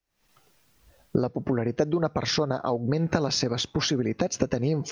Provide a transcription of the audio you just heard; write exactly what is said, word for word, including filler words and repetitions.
La popularitat d'una persona augmenta les seves possibilitats de tenir influència.